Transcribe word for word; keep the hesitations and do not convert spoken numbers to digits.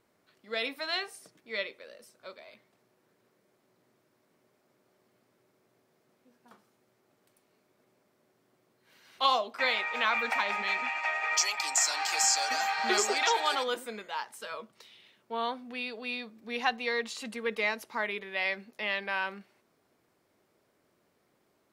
You ready for this? You ready for this? Okay. Oh, great. An advertisement. Drinking Sunkist soda. No, we don't want to listen to that, so. Well, we, we, we had the urge to do a dance party today, and, um...